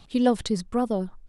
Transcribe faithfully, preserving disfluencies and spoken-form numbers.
He loved his brother,